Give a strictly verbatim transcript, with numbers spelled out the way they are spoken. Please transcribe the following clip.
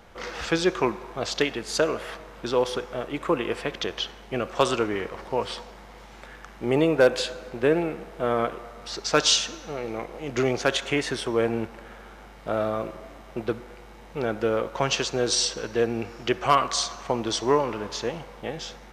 physical uh, state itself is also uh, equally affected in a positive way, of course. Meaning that then uh, such, uh, you know, during such cases when uh, the uh, the consciousness then departs from this world, let's say, yes,